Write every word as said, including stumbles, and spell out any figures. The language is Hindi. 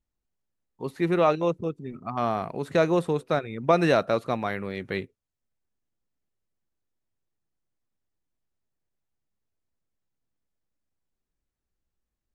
उसकी फिर आगे वो सोच नहीं, हाँ उसके आगे वो सोचता नहीं है, बंद जाता है उसका माइंड वहीं पे ही।